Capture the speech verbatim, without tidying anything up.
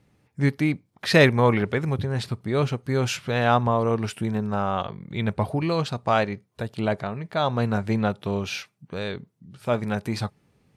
Διότι ξέρουμε όλοι, ρε παιδί μου, ότι είναι ένας ηθοποιός ο οποίος ε, άμα ο ρόλος του είναι να είναι παχουλός θα πάρει τα κιλά κανονικά, άμα είναι αδύνατος ε, θα δυνατήσει